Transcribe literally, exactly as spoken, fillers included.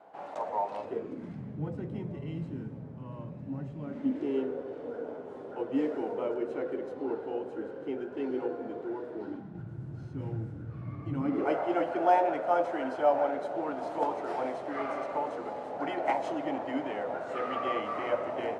No problem. Okay. Once I came to Asia, uh, martial arts became a vehicle by which I could explore cultures. It became the thing that opened the door for me. So, you know, I, I, you know, you can land in a country and you say, I want to explore this culture, I want to experience this culture, but what are you actually going to do there every day, day after day?